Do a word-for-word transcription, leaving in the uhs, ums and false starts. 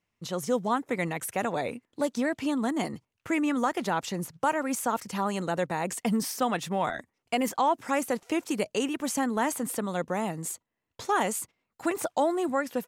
you'll want for your next getaway, like European linen, premium luggage options, buttery soft Italian leather bags, and so much more. And is all priced at fifty to eighty percent less than similar brands. Plus, Quince only works with